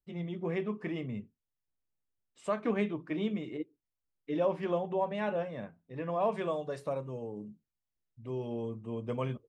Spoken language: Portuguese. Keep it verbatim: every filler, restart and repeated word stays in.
inimigo, o Rei do Crime. Só que o Rei do Crime, e- ele é o vilão do Homem-Aranha. Ele não é o vilão da história do, do, do Demolidor.